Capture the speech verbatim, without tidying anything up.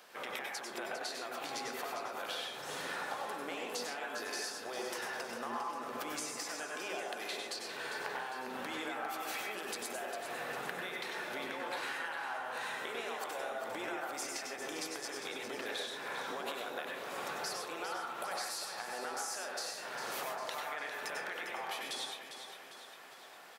with the addition of easier file managers. One of the main challenges with non V six hundred E applications and B R A F Fusion is that today we don't have any of the B R A F V six hundred E specific inhibitors working on that. So in our quest and in our search for targeted therapeutic options,